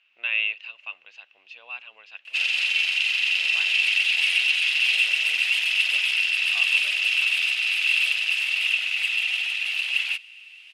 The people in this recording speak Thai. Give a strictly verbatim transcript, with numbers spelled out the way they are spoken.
ในทางฝั่งบริษัทผมเชื่อว่าทางบริษัทกำลังจะมีนโยบายในการเก็บข้อมูลเพื่อไม่ให้เกิดเอ่อเพื่อไม่ให้มันพัง